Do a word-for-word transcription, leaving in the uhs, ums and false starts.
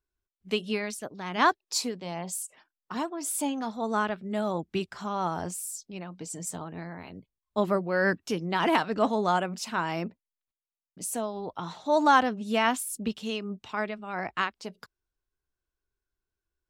the years that led up to this, I was saying a whole lot of no because, you know, business owner and overworked and not having a whole lot of time. So a whole lot of yes became part of our active